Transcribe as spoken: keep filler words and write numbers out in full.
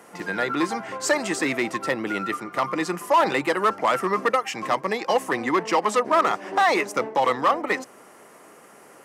Enablism, send your C V to ten million different companies and finally get a reply from a production company offering you a job as a runner. Hey, it's the bottom rung, but it's